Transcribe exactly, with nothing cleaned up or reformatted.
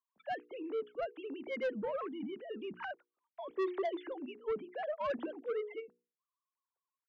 Casting network লিমিটেডের বড় digital বিভাগ অফিসিয়াল সঙ্গীত অধিকার অর্জন করেছে।